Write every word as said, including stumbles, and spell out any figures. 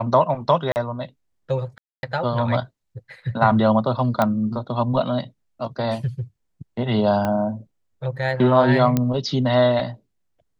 Ông tốt, ông tốt ghê luôn đấy. Tôi không phải tốt Tôi không nội. ạ. Làm điều mà tôi không cần, tôi, tôi không mượn đấy. Ok. Thế thì uh, Ok Chilo thôi. Young với Chin He.